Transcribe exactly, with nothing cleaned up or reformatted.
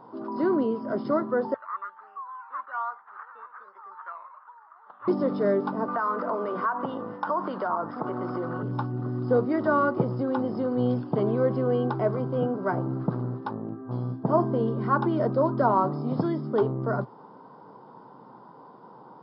Zoomies are short bursts of energy your dog escapes into control. Researchers have found only happy, healthy dogs get the zoomies. So if your dog is doing the zoomies, then you are doing everything right. Healthy, happy adult dogs usually sleep for up